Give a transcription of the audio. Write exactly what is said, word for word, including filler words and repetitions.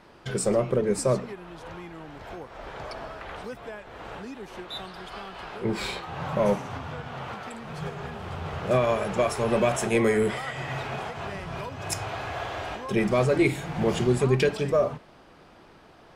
essa não atravessada. Uf, pao. A, dva slobodna bacanja imaju. tri dva za njih, može biti sad i četiri dva.